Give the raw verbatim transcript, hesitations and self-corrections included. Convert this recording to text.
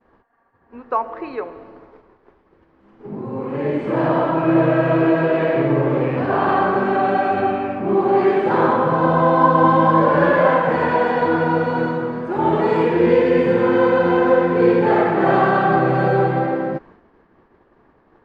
Nous t'en prions. Pour les hommes, pour les femmes, pour les enfants de la terre, ton Église qui t'acclame.